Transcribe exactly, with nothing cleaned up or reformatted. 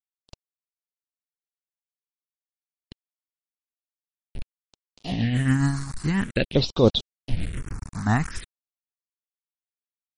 Uh, yeah, that looks good. Next.